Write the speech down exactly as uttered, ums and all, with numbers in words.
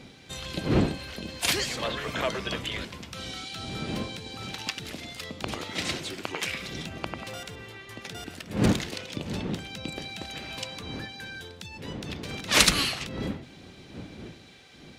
You must recover the diffuser.